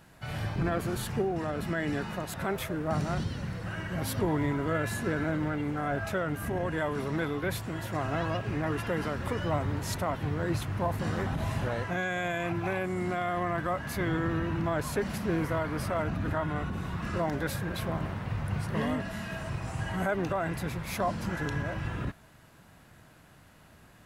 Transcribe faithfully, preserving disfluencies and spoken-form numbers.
When I was at school, I was mainly a cross-country runner, at school and university, and then when I turned forty, I was a middle-distance runner. In those days, I could run and start a race properly. Right. And then uh, when I got to my sixties, I decided to become a long-distance runner. So I, I haven't got into shot putting yet.